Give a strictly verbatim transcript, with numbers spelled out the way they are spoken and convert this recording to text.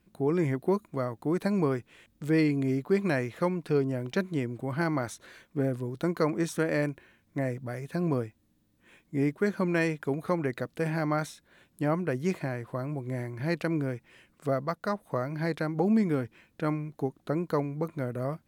của Liên Hiệp Quốc vào cuối tháng mười vì nghị quyết này không thừa nhận trách nhiệm của Hamas về vụ tấn công Israel ngày bảy tháng mười. Nghị quyết hôm nay cũng không đề cập tới Hamas, nhóm đã giết hại khoảng một nghìn hai trăm người và bắt cóc khoảng hai trăm bốn mươi người trong cuộc tấn công bất ngờ đó.